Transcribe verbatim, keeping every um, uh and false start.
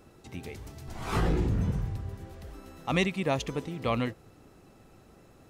दी गई। अमेरिकी राष्ट्रपति डोनाल्ड